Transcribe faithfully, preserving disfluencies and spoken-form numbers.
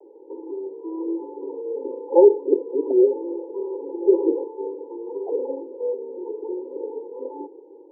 好奇蝴蝶。